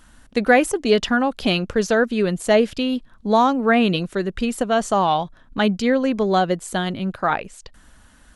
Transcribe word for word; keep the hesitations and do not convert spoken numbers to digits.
The grace of the eternal King preserve you in safety, long reigning for the peace of us all, my dearly beloved son in Christ.